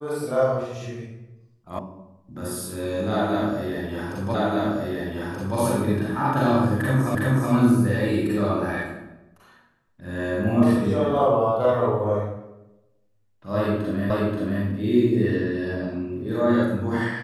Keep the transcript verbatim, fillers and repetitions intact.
بس لا مش الجي بي. بس آه، لا لا يعني هتتبسط، لا لا يعني هتتبسط جدا حتى لو هتركبه كام خمس دقايق كده ولا حاجة. آه، خلاص ان شاء ممكن. الله بجرب قريب. طيب تمام، طيب تمام، ايه آه، ايه رأيك نروح